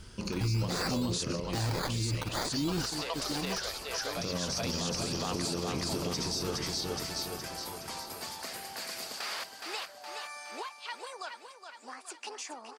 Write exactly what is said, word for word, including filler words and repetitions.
Lots of control.